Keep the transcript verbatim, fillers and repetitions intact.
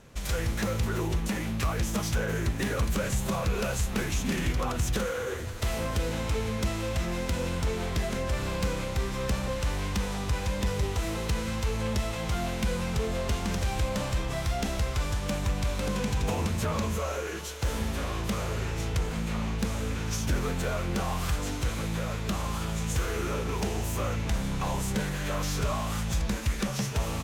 Trinke Blut, die Geister stehen, ihr Vesper lässt mich niemals gehen. Unterwelt, Stimme der Nacht, Seelen rufen aus der Schlacht.